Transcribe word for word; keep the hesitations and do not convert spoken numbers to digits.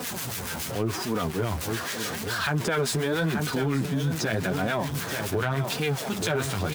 얼후라고요. 한자로 쓰면은 둘자에다가요 오랑캐 호자를 써가지고